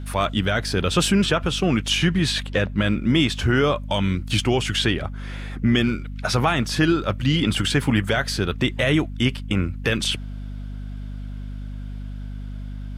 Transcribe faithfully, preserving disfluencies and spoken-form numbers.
fra iværksættere, så synes jeg personligt typisk, at man mest hører om de store succeser. Men altså vejen til at blive en succesfuld iværksætter, det er jo ikke en dans